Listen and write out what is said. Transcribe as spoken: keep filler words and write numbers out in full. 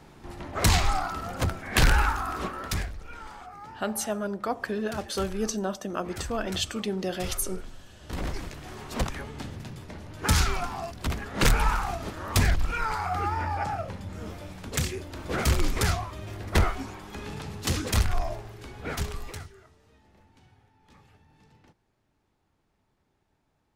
Hans-Hermann Gockel absolvierte nach dem Abitur ein Studium der Rechts- und